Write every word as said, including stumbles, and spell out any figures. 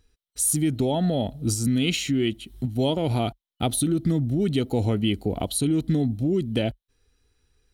свідомо знищують ворога абсолютно будь-якого віку, абсолютно будь-де.